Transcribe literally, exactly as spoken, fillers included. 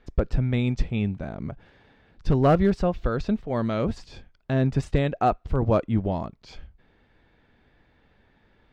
but to maintain them, to love yourself first and foremost, and to stand up for what you want.